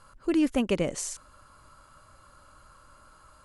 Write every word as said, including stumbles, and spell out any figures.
Who do you think it is?